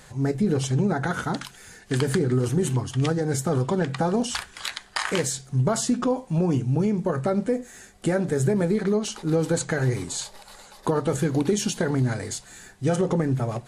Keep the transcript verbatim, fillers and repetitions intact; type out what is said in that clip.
metidos en una caja, es decir, los mismos no hayan estado conectados, es básico, muy, muy importante que antes de medirlos los descarguéis, cortocircuitéis sus terminales. Ya os lo comentaba,